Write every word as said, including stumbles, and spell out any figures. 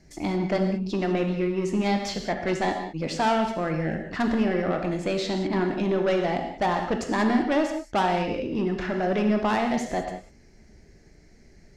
And then, you know, maybe you're using it to represent yourself or your company or your organization um, in a way that, that puts them at risk by, you know, promoting your bias. That's